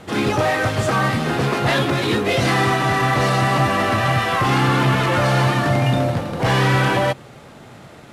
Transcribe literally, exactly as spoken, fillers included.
Beware of the sign, and will you be there?